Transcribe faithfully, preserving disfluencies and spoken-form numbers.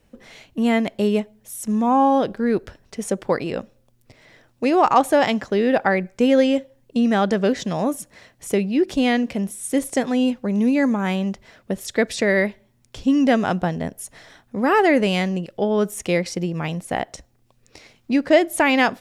and a small group to support you. We will also include our daily email devotionals so you can consistently renew your mind with scripture, kingdom abundance, rather than the old scarcity mindset. You could sign up